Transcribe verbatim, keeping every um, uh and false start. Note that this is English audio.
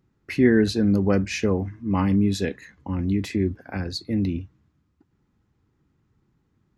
appears in the web show My Music on YouTube as Indie.